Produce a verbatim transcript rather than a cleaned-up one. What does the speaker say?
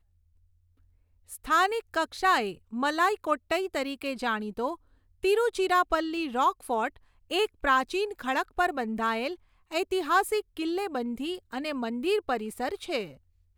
સ્થાનિક કક્ષાએ મલાઇકોટ્ટઈ તરીકે જાણીતો તિરુચિરાપલ્લી રોક ફોર્ટ એક પ્રાચીન ખડક પર બંધાયેલ ઐતિહાસિક કિલ્લેબંધી અને મંદિર પરિસર છે.